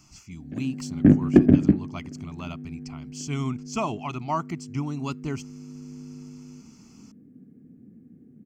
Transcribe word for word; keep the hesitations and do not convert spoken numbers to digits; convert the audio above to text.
few weeks, and of course, it doesn't look like it's going to let up anytime soon. So, are the markets doing what they're